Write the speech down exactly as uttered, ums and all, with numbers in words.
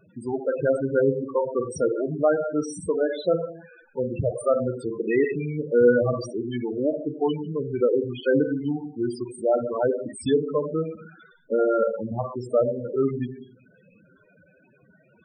so Verkehrssicherheit bekommt, dass es halt oben bleibt bis zur Werkstatt. Und ich habe es dann mit so Drähten, äh, habe es irgendwie so hochgebunden und wieder irgendeine Stelle gesucht, wo ich sozusagen so halb fixieren konnte. Äh, und habe das dann irgendwie